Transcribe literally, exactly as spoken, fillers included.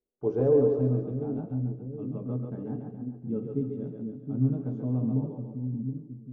Poseu la ceba picada, el pebrot tallat i el fetge en una cassola amb oli.